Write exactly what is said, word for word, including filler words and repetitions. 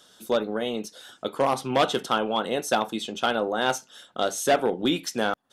flooding rains across much of Taiwan and southeastern China the last uh, several weeks now.